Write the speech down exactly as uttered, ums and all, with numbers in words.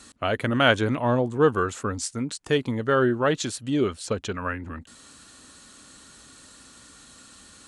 I can imagine Arnold Rivers, for instance, taking a very righteous view of such an arrangement.